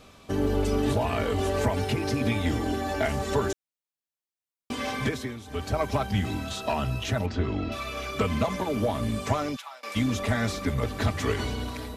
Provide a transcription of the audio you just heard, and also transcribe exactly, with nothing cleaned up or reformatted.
Live from K T V U and First. This is the ten o'clock news on Channel two, the number one primetime newscast in the country.